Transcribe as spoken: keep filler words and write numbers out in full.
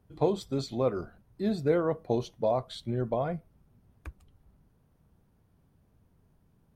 To post this letter, is there a post box nearby?